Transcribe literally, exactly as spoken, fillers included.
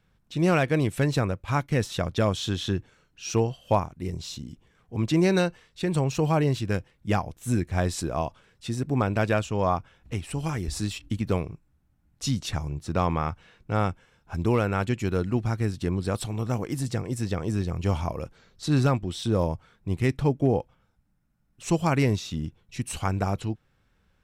今天要来跟你分享的 Podcast 小教室是说话练习。我们今天呢，先从说话练习的咬字开始哦。其实不瞒大家说啊，哎，说话也是一种技巧，你知道吗？那很多人啊就觉得录 Podcast 节目只要从头到尾一直讲、一直讲、一直讲就好了。事实上不是哦，你可以透过说话练习去传达出